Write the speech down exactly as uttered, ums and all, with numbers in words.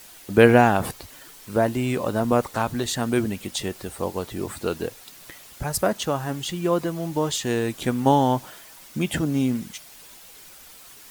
به رفت، ولی آدم باید قبلش هم ببینه که چه اتفاقاتی افتاده. پس بچه ها همیشه یادمون باشه که ما میتونیم